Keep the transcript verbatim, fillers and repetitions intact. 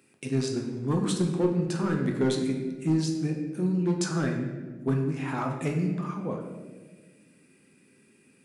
It is the most important time because it is the only time when we have any power.